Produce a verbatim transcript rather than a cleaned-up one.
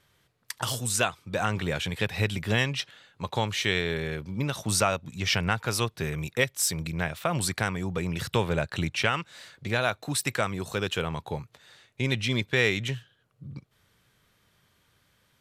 אחוזה באנגליה שנקראת הדלי גרנג', מקום שמין אחוזה ישנה כזאת מעץ עם גינה יפה, מוזיקאים היו באים לכתוב ולהקליט שם בגלל האקוסטיקה המיוחדת של המקום. הנה ג'ימי פייג'